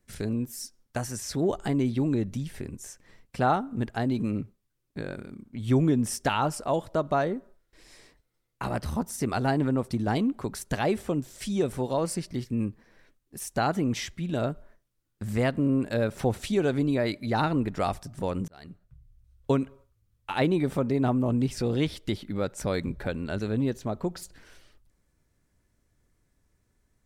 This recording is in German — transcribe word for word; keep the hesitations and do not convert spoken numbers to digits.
Defense, das ist so eine junge Defense. Klar, mit einigen äh, jungen Stars auch dabei. Aber trotzdem, alleine wenn du auf die Line guckst, drei von vier voraussichtlichen Starting-Spieler werden äh, vor vier oder weniger Jahren gedraftet worden sein. Und einige von denen haben noch nicht so richtig überzeugen können. Also wenn du jetzt mal guckst,